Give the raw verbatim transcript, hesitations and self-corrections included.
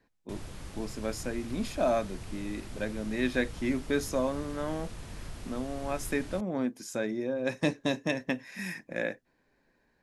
Você vai sair linchado, que braganejo aqui o pessoal não não aceita muito, isso aí é é